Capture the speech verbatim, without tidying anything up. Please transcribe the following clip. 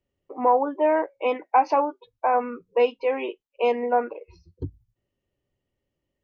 Mulder en Assault and Battery en Londres.